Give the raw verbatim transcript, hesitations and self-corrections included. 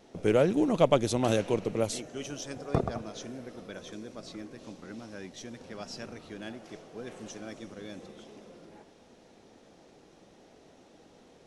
Pero algunos capaz que son más de a corto plazo. Incluye un centro de internación y recuperación de pacientes con problemas de adicciones que va a ser regional y que puede funcionar aquí en Fraiventos.